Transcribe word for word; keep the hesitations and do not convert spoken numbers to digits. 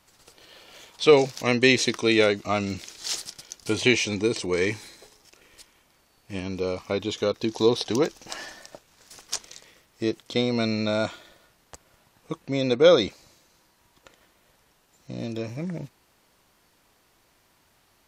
So I'm basically I, I'm positioned this way, and uh, I just got too close to it. It came and uh, hooked me in the belly, and uh, I don't know.